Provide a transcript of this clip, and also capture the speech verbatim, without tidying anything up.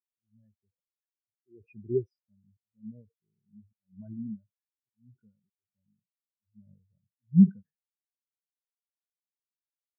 знаете, чабрец, там, замок, не знаю, малина, ника, там, не знаю, там, ника.